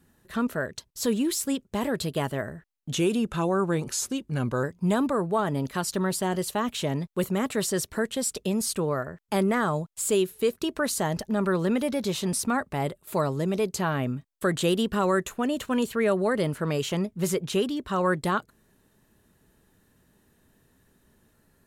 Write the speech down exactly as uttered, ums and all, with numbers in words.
comfort, so you sleep better together. J D Power ranks Sleep Number number one in customer satisfaction with mattresses purchased in-store. And now, save fifty percent Number Limited Edition Smart Bed for a limited time. For J D Power twenty twenty-three award information, visit j d power dot com.